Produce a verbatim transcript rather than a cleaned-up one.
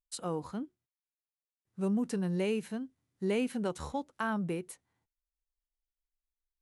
ogen? We moeten een leven, leven dat God aanbidt